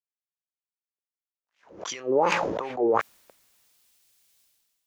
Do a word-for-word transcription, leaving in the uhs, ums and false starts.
кино того